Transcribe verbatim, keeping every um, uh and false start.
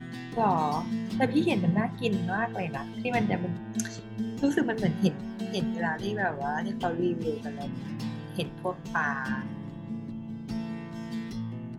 หรอแต่พี่เห็นมันน่ากินมากเลยนะที่มันจะมันรู้สึกมันเหมือนเห็นเห็นเวลาที่แบบว่าที่เขารีวิวกันแล้วเห็นพวกปลา